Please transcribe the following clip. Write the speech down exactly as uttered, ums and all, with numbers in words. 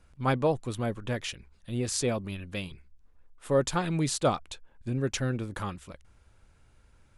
My bulk was my protection, and he assailed me in vain. For a time we stopped, then returned to the conflict.